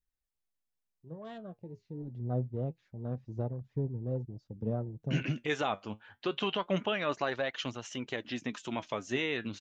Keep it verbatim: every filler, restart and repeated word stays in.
Não é naquele estilo de live action, né? Fizeram um filme mesmo sobre ela, então. Exato. Tu, tu, tu acompanha os live actions assim que a Disney costuma fazer? Não